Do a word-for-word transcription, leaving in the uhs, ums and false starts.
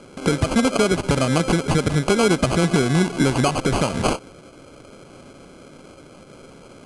El pasado jueves por la noche se presentó la agrupación juvenil Los Baftesones.